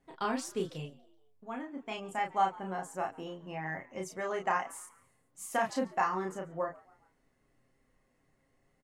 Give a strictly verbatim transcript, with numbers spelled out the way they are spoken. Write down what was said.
are speaking. One of the things I've loved the most about being here is really that's such a balance of work